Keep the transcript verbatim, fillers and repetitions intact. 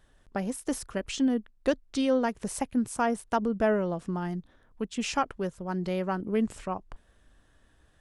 By his description, a good deal like the second-sized double barrel of mine, which you shot with one day round Winthrop.